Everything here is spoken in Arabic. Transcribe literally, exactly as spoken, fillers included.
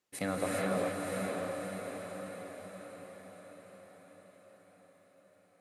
فينا ضحية.